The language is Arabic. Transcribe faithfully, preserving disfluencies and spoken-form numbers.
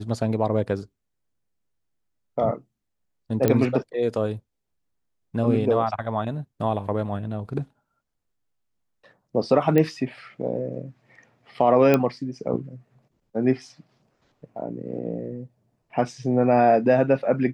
مثلا اجيب عربيه كذا. فعلا. انت لكن مش بالنسبه بس لك ايه طيب؟ ناوي ناوي الجواز. على حاجه معينه، ناوي على عربيه معينه او كده؟ بصراحة نفسي في في عربية مرسيدس أوي يعني. أنا نفسي يعني، حاسس إن أنا ده هدف قبل